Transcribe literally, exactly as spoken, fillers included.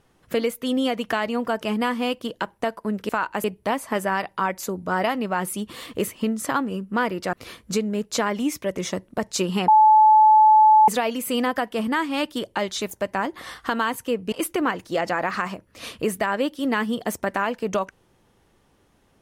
फिलिस्तीनी अधिकारियों का कहना है कि अब तक उनके दस हजार आठ सौ बारह निवासी इस हिंसा में मारे जा, जिनमें चालीस प्रतिशत बच्चे हैं। इजरायली सेना का कहना है कि अल-शिफा अस्पताल हमास के इस्तेमाल किया जा रहा है। इस दावे की ना ही अस्पताल के डॉक्टर